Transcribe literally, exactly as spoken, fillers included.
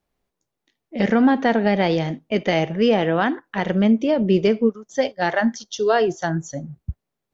Erromatar garaian eta Erdi Aroan Armentia bidegurutze garrantzitsua izan zen.